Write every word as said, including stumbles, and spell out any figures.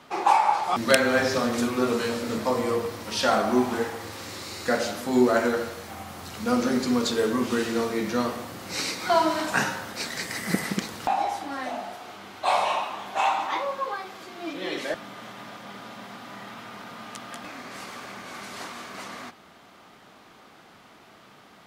Congratulations on your new little man from the podium, a shot of root beer. Got your food right here. Don't drink too much of that root beer, you're gonna get drunk. Oh, this one. I don't know why it's too many. Yeah,